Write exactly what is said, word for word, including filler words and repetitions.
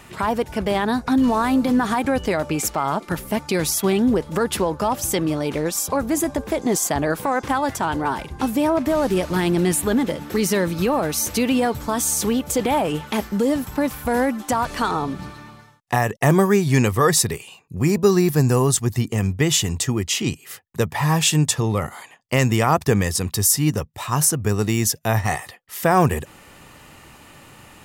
Private Cabana, unwind in the hydrotherapy spa, perfect your swing with virtual golf simulators, or visit the fitness center for a Peloton ride. Availability at Langham is limited. Reserve your Studio Plus suite today at live preferred dot com. At Emory University, we believe in those with the ambition to achieve, the passion to learn, and the optimism to see the possibilities ahead. Founded